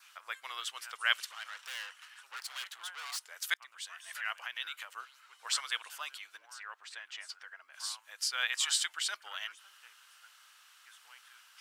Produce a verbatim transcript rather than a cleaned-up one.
Like one of those ones the rabbit's behind right there, where it's only up to his waist, that's fifty percent. And if you're not behind any cover, or someone's able to flank you, then it's zero percent chance that they're going to miss. It's uh, it's just super simple, and